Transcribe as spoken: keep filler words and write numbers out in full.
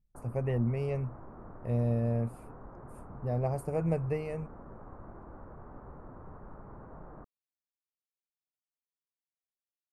استفاد علميا. آه، ف- يعني لو هستفاد ماديا.